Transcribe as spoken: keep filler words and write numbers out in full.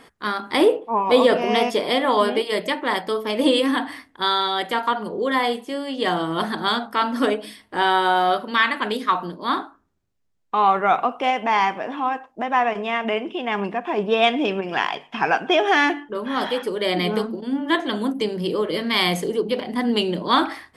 Ờ, ấy Ờ, bây giờ ok. cũng đã trễ Ừ. rồi, bây giờ chắc là tôi phải đi ờ, cho con ngủ đây chứ giờ hả, con tôi uh, mai nó còn đi học nữa. Ờ rồi ok bà, vậy thôi. Bye bye bà nha. Đến khi nào mình có thời gian thì mình lại thảo luận tiếp ha. Đúng rồi, cái chủ đề này tôi Ừ. cũng rất là muốn tìm hiểu để mà sử dụng cho bản thân mình nữa.